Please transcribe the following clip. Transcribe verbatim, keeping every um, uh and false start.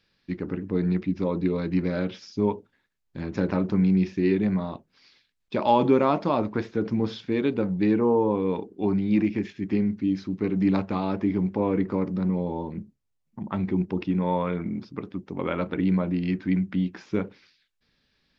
perché poi ogni episodio è diverso, eh, cioè tanto miniserie, ma cioè, ho adorato ha queste atmosfere davvero oniriche, questi tempi super dilatati che un po' ricordano anche un pochino, eh, soprattutto vabbè, la prima di Twin Peaks.